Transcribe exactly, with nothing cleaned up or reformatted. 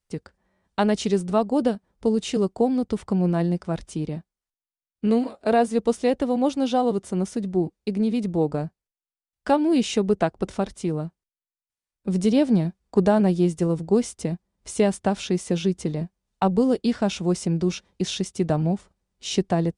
Она через два года получила комнату в коммунальной квартире. Ну, разве после этого можно жаловаться на судьбу и гневить Бога? Кому еще бы так подфартило? В деревне, куда она ездила в гости, все оставшиеся жители, а было их аж восемь душ из шести домов, считали